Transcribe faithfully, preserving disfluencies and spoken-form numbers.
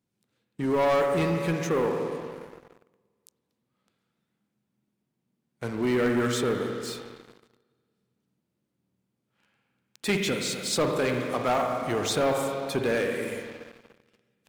You are in control, and we are your servants. Teach us something about yourself today,